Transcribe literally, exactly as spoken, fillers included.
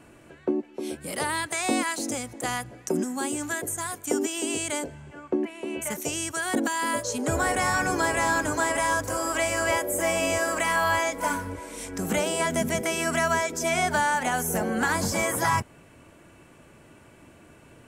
Era de așteptat, tu nu ai învățat iubire, să fii bărbat. Și nu mai vreau, nu mai vreau, nu mai vreau. Tu vrei o viață, eu vreau alta. Tu vrei alte fete, eu vreau altceva. Vreau să mă așez la